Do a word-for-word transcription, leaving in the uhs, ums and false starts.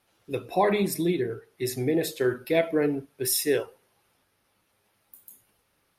The party's leader is Minister Gebran Bassil.